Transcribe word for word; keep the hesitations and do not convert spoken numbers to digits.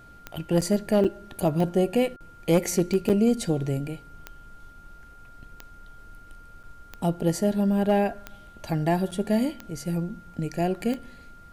और प्रेशर का कवर देके एक सीटी के लिए छोड़ देंगे। अब प्रेशर हमारा ठंडा हो चुका है, इसे हम निकाल के